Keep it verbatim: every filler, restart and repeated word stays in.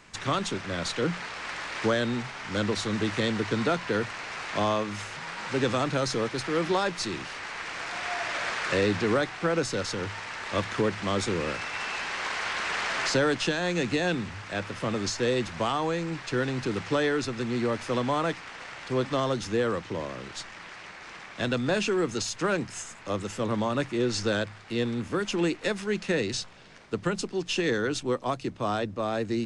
concertmaster when Mendelssohn became the conductor of the Gewandhaus Orchestra of Leipzig, a direct predecessor of Kurt Masur. Sarah Chang, again at the front of the stage, bowing, turning to the players of the New York Philharmonic to acknowledge their applause. And a measure of the strength of the Philharmonic is that in virtually every case, the principal chairs were occupied by the